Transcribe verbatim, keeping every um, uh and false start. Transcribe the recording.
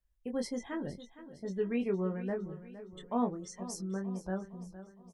It was his habit, as the reader will remember, to always have some money about him.